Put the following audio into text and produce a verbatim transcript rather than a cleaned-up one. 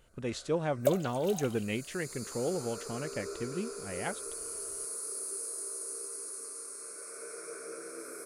But they still have no knowledge of the nature and control of Ultronic activity? I asked.